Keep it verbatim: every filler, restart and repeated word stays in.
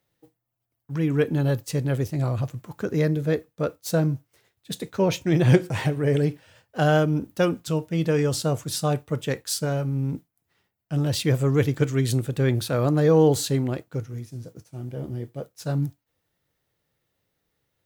rewritten and edited and everything. I'll have a book at the end of it, but um, just a cautionary note there, really. Um, don't torpedo yourself with side projects um, unless you have a really good reason for doing so. And they all seem like good reasons at the time, don't they? But um,